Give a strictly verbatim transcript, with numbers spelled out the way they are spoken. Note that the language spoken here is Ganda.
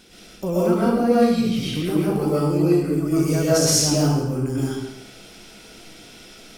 olunaku lwa Yidi lunaku lwabwe lw'eggulu ery'abasiraamu bonna.